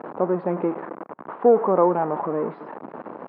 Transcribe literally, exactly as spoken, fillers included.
Dat is denk ik voor corona nog geweest.